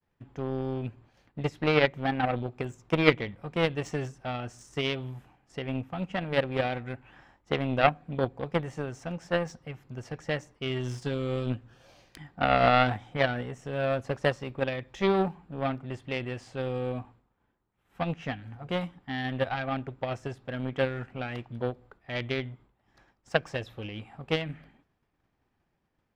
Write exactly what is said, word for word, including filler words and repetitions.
to display it when our book is created. Okay, this is a save saving function where we are saving the book. Okay, this is a success. If the success is uh, uh, yeah, is uh, success equal to true, we want to display this uh, function. Okay, and I want to pass this parameter like book added successfully. Okay,